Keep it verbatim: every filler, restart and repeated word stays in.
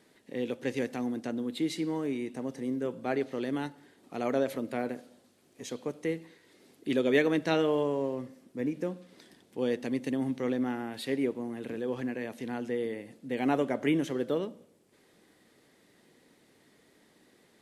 Eh, los precios están aumentando muchísimo y estamos teniendo varios problemas a la hora de afrontar esos costes. Y lo que había comentado Benito, pues también tenemos un problema serio con el relevo generacional de, de ganado caprino, sobre todo.